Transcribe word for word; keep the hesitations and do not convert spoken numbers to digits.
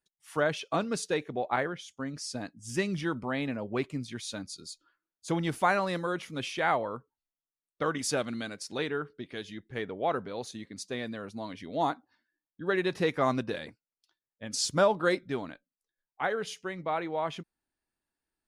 fresh, unmistakable Irish Spring scent zings your brain and awakens your senses. So when you finally emerge from the shower thirty-seven minutes later, because you pay the water bill so you can stay in there as long as you want, you're ready to take on the day and smell great doing it. Irish Spring Body Wash